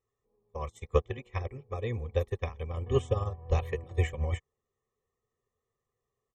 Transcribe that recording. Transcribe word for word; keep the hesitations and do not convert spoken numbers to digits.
فارسی کاتولیک هر روز برای مدت تقریباً دو ساعت در خدمت شما